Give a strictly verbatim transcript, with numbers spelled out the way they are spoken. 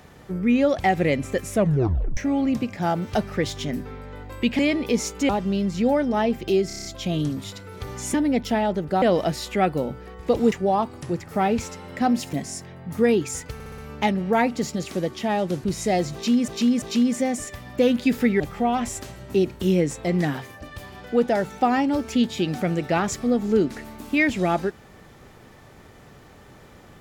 real evidence that someone truly become a Christian. Because sin is still God means your life is changed. Becoming a child of God is still a struggle, but which walk with Christ comes forgiveness, grace, and righteousness for the child of who says, Jesus, Jesus, Jesus, thank you for your cross. It is enough. With our final teaching from the Gospel of Luke, here's Robert.